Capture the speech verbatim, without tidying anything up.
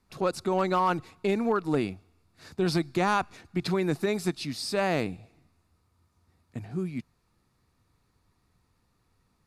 what's going on inwardly. There's a gap between the things that you say and who you